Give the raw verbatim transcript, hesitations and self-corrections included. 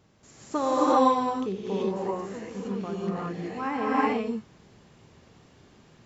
So kaypoh. Why? Why?